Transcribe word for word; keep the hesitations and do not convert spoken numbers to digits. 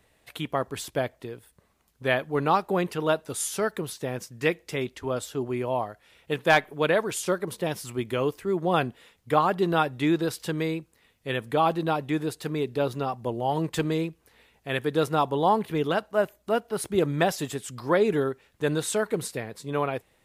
to keep our perspective, that we're not going to let the circumstance dictate to us who we are. In fact, whatever circumstances we go through, one, God did not do this to me, and if God did not do this to me, it does not belong to me. And if it does not belong to me, let let let this be a message that's greater than the circumstance. You know, when I